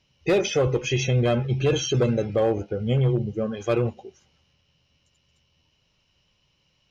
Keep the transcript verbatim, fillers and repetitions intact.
Pierwszy oto przysięgam i pierwszy będę dbał o wypełnienie umówionych warunków.